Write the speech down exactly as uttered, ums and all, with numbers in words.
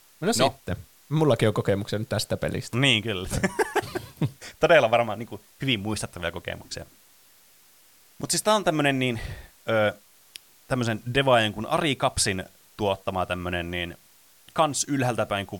No, no sitten. Mullakin on kokemuksia nyt tästä pelistä. Niin, kyllä. Todella varmaan niin kuin, hyvin muistettavia kokemuksia. Mutta siis tää on tämmönen niin, ö, tämmöisen devaajan kuin Ari Kapsin tuottama tämmönen niin, kans ylhäältä päin